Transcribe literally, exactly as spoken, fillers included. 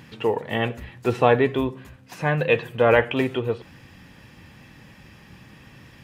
store and decided to send it directly to his